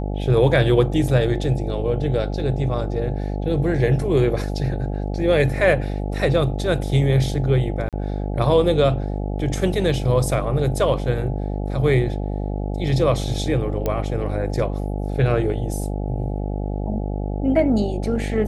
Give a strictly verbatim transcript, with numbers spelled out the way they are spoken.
是的，我感觉我第一次来也被震惊了。我说这个这个地方简直这个不是人住的对吧？这个这地方也太太像就像田园诗歌一般。然后那个就春天的时候，小羊那个叫声，它会一直叫到十十点多钟，晚上十点多钟还在叫，非常的有意思。那你就是